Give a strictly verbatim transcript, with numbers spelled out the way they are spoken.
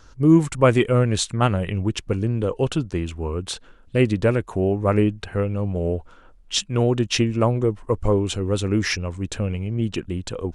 Moved by the earnest manner in which Belinda uttered these words, Lady Delacour rallied her no more, nor did she longer oppose her resolution of returning immediately to Oak